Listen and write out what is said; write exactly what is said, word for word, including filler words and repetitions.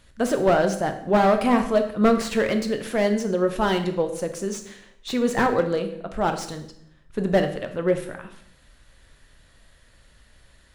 Thus it was that, while a Catholic, amongst her intimate friends and the refined of both sexes, she was outwardly a Protestant, for the benefit of the riffraff.